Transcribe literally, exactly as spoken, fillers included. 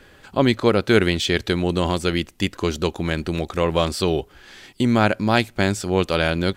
amikor a törvénysértő módon hazavitt titkos dokumentumokról van szó. Immár Mike Pence volt alelnök